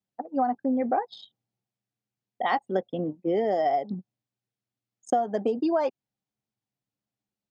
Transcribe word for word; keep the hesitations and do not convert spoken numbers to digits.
Oh, you wanna clean your brush? That's looking good. So the baby wipe